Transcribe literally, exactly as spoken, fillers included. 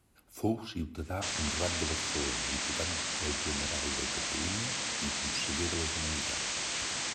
Fou ciutadà honrat de Barcelona, diputat del General de Catalunya i conseller de la Generalitat.